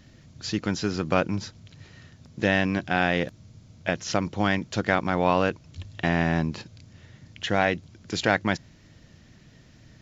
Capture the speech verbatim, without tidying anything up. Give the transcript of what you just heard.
sequences of buttons. Then I, at some point, took out my wallet and tried to distract myself.